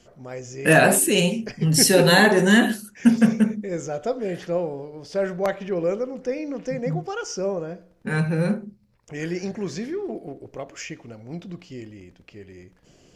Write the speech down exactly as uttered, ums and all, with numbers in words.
Mas É ele. assim, um dicionário, né? Exatamente, não. O Sérgio Buarque de Holanda não tem, não tem nem comparação, né? Aham. Ele, inclusive o, o próprio Chico, né? Muito do que ele, do que ele